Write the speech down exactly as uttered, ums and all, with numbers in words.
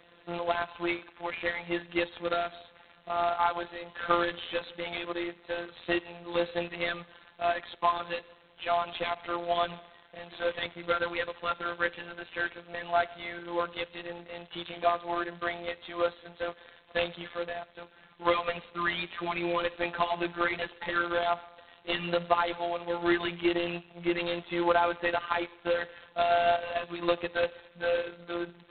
last week for sharing his gifts with us. Uh, I was encouraged just being able to, to sit and listen to him uh, exposit John chapter one. And so thank you, brother. We have a plethora of riches in this church of men like you who are gifted in, in teaching God's word and bringing it to us. And so thank you for that. So Romans three twenty-one, it's been called the greatest paragraph in the Bible, and we're really getting getting into what I would say the heights there uh, as we look at the, the, the